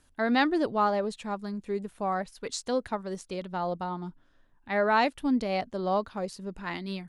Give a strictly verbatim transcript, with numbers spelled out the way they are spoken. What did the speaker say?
I remember that while I was travelling through the forests which still cover the state of Alabama, I arrived one day at the log house of a pioneer.